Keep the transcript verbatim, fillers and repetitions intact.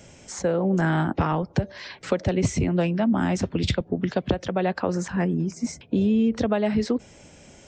na pauta, fortalecendo ainda mais a política pública para trabalhar causas raízes e trabalhar resultados.